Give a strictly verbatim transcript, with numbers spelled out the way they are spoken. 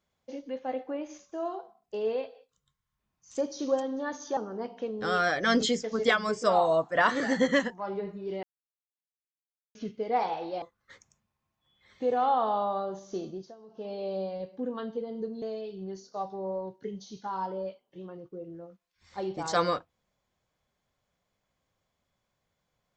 Potrebbe fare questo e se ci guadagnassi io non è che mi No, non ci sputiamo dispiacerebbe sopra. troppo, cioè, voglio dire, rifiuterei, eh. Però sì, diciamo che pur mantenendomi il mio scopo principale rimane quello, aiutare. Diciamo,